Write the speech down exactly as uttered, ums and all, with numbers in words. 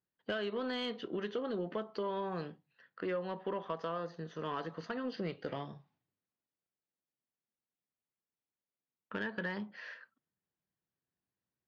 야, 이번에, 저- 우리 저번에 못 봤던 그 영화 보러 가자, 진수랑. 아직 그 상영 중에 있더라. 그래, 그래.